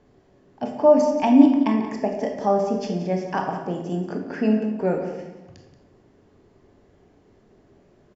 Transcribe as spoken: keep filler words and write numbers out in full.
Of course, any unexpected policy changes out of Beijing could crimp growth.